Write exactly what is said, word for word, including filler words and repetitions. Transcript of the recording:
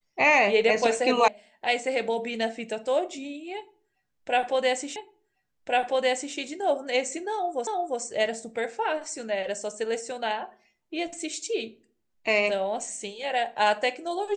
E aí É, é só depois você, aquilo lá. rebo- aí você rebobina a fita todinha pra poder assistir, para poder assistir de novo. Esse não, você não, você era super fácil, né? Era só selecionar e assistir. É, Então, assim, era a tecnologia.